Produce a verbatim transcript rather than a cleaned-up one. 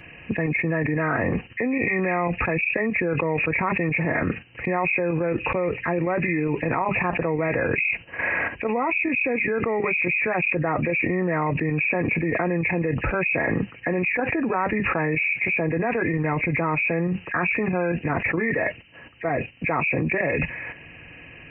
nineteen ninety-nine. In the email, Price thanked Jurgel for talking to him. He also wrote, quote, "I love you," in all capital letters. The lawsuit says Jurgel was distressed about this email being sent to the unintended person and instructed Robbie Price to send another email to Dawson asking her not to read it. But Dawson did.